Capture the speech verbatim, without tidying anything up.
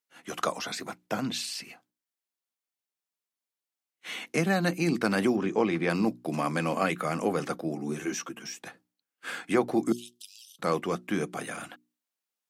jotka osasivat tanssia. Eräänä iltana juuri Olivian nukkumaan menoaikaan ovelta kuului ryskytystä. Joku yritti tautua työpajaan.